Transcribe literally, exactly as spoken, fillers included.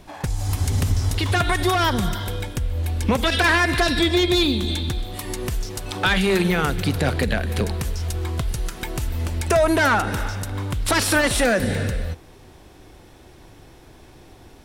Kita berjuang mempertahankan P B B. Akhirnya kita ke Datuk. Tonda, frustration.